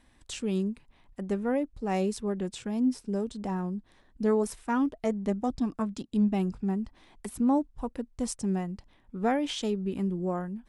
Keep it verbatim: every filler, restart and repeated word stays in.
shrink. At the very place where the train slowed down, there was found at the bottom of the embankment a small pocket testament, very shabby and worn.